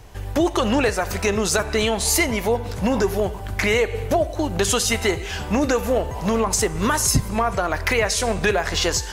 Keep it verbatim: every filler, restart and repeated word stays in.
Pour que nous les Africains nous atteignions ces niveaux, nous devons créer beaucoup de sociétés. Nous devons nous lancer massivement dans la création de la richesse.